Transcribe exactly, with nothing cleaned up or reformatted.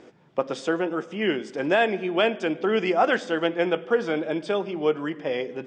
But the servant refused, and then he went and threw the other servant in the prison until he would repay the